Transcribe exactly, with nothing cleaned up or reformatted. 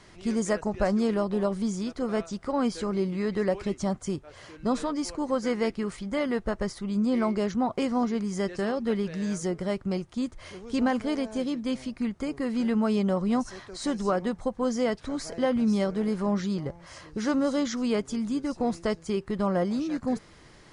qui les accompagnait lors de leur visite au Vatican et sur les lieux de la chrétienté. Dans son discours aux évêques et aux fidèles, le pape a souligné l'engagement évangélisateur de l'Église grecque melkite qui, malgré les terribles difficultés que vit le Moyen-Orient, se doit de proposer à tous la lumière de l'Évangile. Je me réjouis, a-t-il dit, de constater que dans la ligne du